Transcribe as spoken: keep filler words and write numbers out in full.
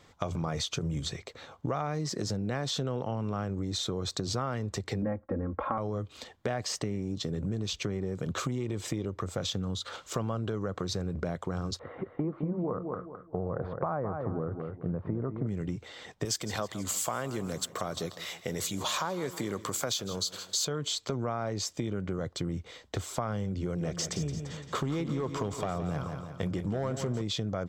of Maestro Music. Rise is a national online resource designed to connect and empower backstage and administrative and creative theater professionals from underrepresented backgrounds. If you work or aspire to work in the theater community, this can help you find your next project. And if you hire theater professionals, search the Rise Theater Directory to find your next team. Create your profile now and get more information by